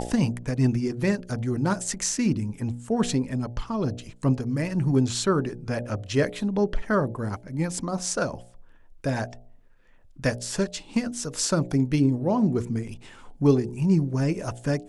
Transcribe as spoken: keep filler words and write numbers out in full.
think that in the event of your not succeeding in forcing an apology from the man who inserted that objectionable paragraph against myself, that, that such hints of something being wrong with me will in any way affect